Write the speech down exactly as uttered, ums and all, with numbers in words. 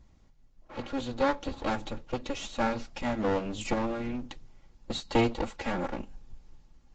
It was adopted after British South Cameroon joined the State of Cameroon.